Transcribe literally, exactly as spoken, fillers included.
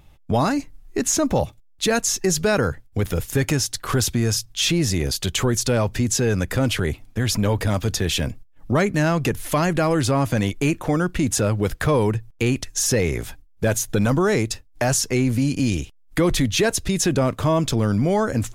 Why? It's simple. Jets is better. With the thickest, crispiest, cheesiest Detroit-style pizza in the country, there's no competition. Right now, get five dollars off any eight-corner pizza with code eight save. That's the number eight, S A V E. Go to jets pizza dot com to learn more and